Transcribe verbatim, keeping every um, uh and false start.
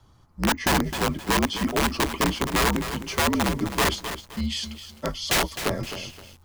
Mutual intelligibility also plays a role in determining the west, east, and south branches.